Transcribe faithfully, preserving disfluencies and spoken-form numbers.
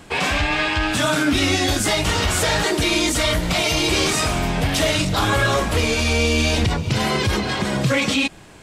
Your music, seventies and eighties, K R O B. Freaky.